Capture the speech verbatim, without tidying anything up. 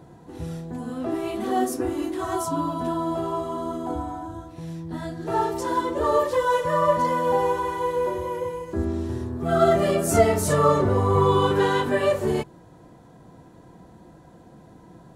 The rain has, rain has moved on and left a note on your day. Nothing seems to move everything.